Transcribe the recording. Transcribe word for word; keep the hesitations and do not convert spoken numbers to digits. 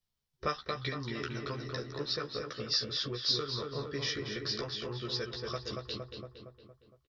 Park Geun-hye, la candidate conservatrice, souhaite seulement empêcher l'extension de cette pratique.